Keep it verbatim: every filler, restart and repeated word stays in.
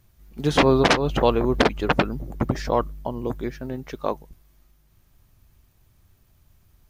This was the first Hollywood feature film to be shot on location in Chicago.